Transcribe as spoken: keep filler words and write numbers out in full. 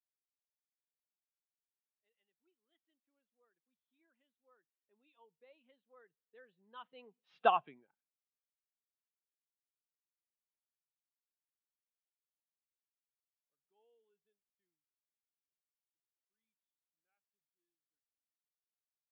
And, and if we listen to his word, if we hear his word, and we obey his word, there's nothing stopping that. Our goal isn't to, to preach messages or